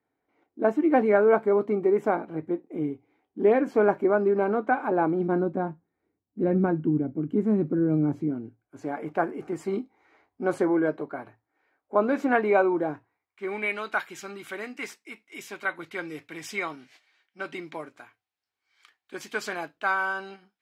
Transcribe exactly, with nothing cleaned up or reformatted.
Las únicas ligaduras que a vos te interesa eh, leer son las que van de una nota a la misma nota de la misma altura, porque esa es de prolongación. O sea, esta, este sí no se vuelve a tocar. Cuando es una ligadura que une notas que son diferentes, es, es otra cuestión de expresión, no te importa. Entonces esto suena tan,